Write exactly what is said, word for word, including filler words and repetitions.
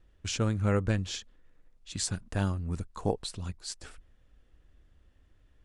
Showing her a bench, she sat down with a corpse-like stiffness.